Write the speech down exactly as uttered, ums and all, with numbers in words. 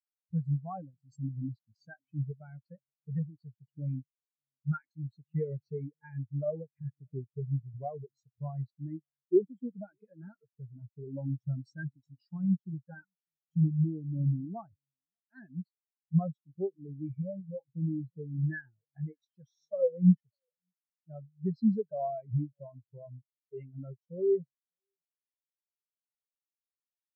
Prison Violence and some of the misconceptions about it, the differences between maximum security and lower category prisons as well, which surprised me. We also talk about getting out of prison after a long-term sentence and trying to adapt to a more normal life. And, most importantly, we hear what Vinny is doing now, and it's just so interesting. Now, this is a guy who's gone from being a notorious